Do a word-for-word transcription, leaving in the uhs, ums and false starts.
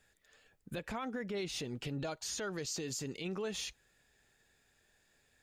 The congregation conducts services in English,